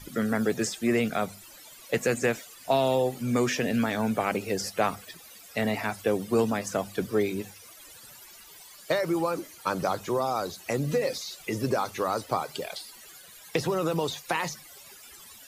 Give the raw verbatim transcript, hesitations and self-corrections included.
remember this feeling of, it's as if all motion in my own body has stopped, and I have to will myself to breathe. Hey everyone, I'm Doctor Oz, and this is the Doctor Oz Podcast. It's one of the most fast...